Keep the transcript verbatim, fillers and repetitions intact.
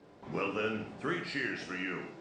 Well then, three cheers for you.